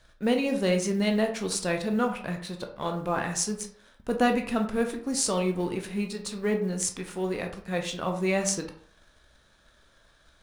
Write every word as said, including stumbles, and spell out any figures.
Many of these in their natural state are not acted on by acids, but they become perfectly soluble if heated to redness before the application of the acid.